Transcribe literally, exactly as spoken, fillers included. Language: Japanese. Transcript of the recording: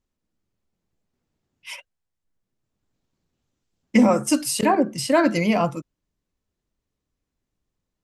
いや、ちょっと調べて調べてみ、あと